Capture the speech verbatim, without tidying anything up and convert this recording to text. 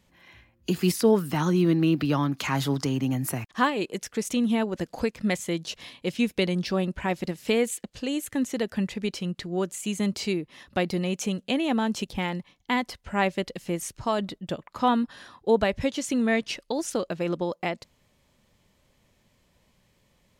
if he saw value in me beyond casual dating and sex. Hi, it's Christine here with a quick message. If you've been enjoying Private Affairs, please consider contributing towards season two by donating any amount you can at private affairs pod dot com or by purchasing merch, also available at